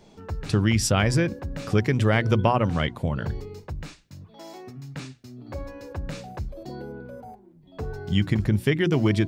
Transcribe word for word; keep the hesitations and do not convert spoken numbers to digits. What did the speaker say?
To resize it, click and drag the bottom right corner. You can configure the widget